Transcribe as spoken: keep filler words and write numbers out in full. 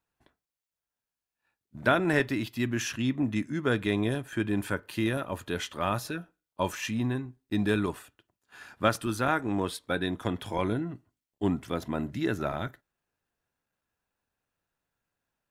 Dann hätte ich dir beschrieben die Übergänge für den Verkehr auf der Straße, auf Schienen, in der Luft. Was du sagen musst bei den Kontrollen und was man dir sagt,